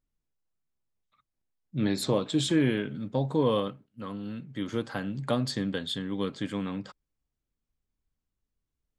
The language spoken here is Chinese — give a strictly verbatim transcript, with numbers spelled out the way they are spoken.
没错，就是嗯包括能，比如说弹钢琴本身，如果最终能